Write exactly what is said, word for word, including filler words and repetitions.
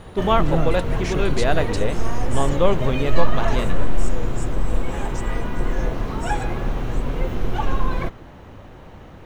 তোমাৰ অকলে থাকিবলৈ বেয়া লাগিলে নন্দৰ ঘৈণীয়েকক মাতি আনিবা।